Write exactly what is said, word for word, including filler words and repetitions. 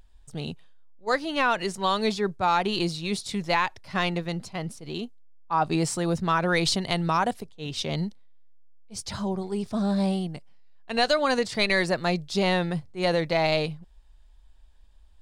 me, working out as long as your body is used to that kind of intensity, obviously with moderation and modification, is totally fine. Another one of the trainers at my gym the other day